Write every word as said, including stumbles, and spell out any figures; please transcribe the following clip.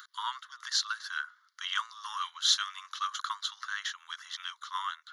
Armed with this letter, the young lawyer was soon in close consultation with his new client.